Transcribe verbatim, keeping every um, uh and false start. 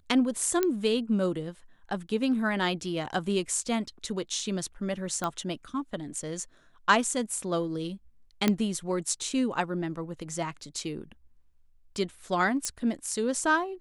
and with some vague motive of giving her an idea of the extent to which she must permit herself to make confidences, I said slowly, and these words too I remember with exactitude, "Did Florence commit suicide?"